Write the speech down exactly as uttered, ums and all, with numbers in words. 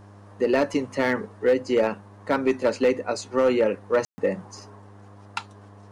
The Latin term "regia" can be translated as "royal residence".